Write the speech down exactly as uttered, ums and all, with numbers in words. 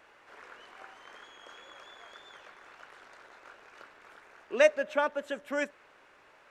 Let the trumpets of truth